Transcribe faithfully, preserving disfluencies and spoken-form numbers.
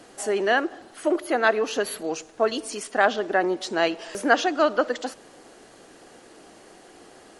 funkcjonariuszy służb, Policji, Straży Granicznej. Z naszego dotychczas